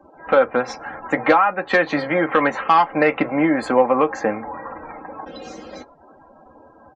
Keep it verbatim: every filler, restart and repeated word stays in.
purpose, to guard the church's view from his half-naked muse who overlooks him.